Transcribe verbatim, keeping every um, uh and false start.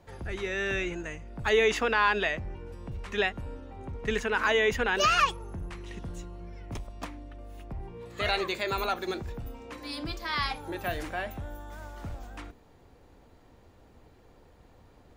Ayo, ini. Ayo sonan le. Tile. Tile sonan. Ayo sonan. Terani dikai mama lapar teman. Beli mithai. Mithai, mithai.